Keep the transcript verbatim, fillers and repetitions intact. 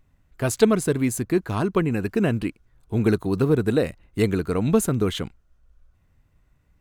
Customer சர்வீஸுக்கு கால் பண்ணினதுக்கு நன்றி. உங்களுக்கு உதவுறதுல எங்களுக்கு ரொம்ப சந்தோஷம்.